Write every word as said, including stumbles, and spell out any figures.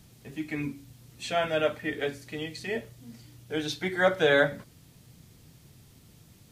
If you can shine that up here, can you see it? There's a speaker up there.